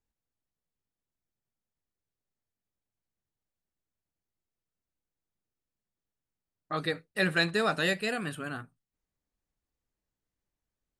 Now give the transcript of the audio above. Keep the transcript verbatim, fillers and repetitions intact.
Aunque el frente de batalla que era me suena.